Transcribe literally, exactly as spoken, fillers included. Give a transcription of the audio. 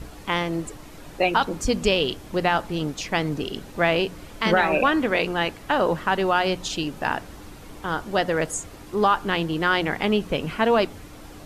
and Thank up you. to date without being trendy, right? And right. are wondering like, oh, how do I achieve that? Uh, whether it's lot ninety-nine or anything, how do I